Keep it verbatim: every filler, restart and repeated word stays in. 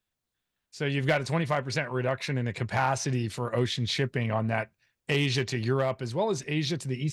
So you've got a twenty-five percent reduction in the capacity for ocean shipping on that Asia to Europe, as well as Asia to the East